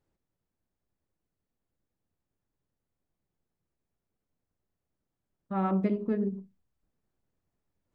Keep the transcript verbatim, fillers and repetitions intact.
हाँ बिल्कुल।